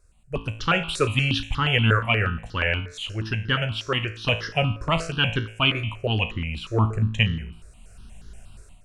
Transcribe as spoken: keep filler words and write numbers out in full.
But the types of these pioneer ironclads, which had demonstrated such unprecedented fighting qualities, were continued.